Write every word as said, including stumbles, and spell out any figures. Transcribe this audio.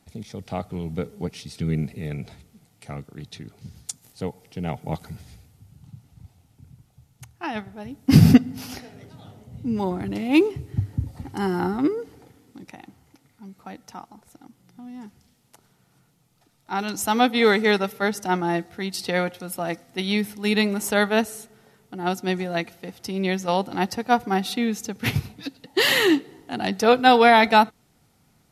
I think she'll talk a little bit what she's doing in Calgary too. So Janelle, welcome. Hi, everybody. Morning. Um, okay, I'm quite tall, so, oh yeah. I don't, some of you were here the first time I preached here, which was like the youth leading the service when I was maybe like fifteen years old, and I took off my shoes to preach. And I don't know where I got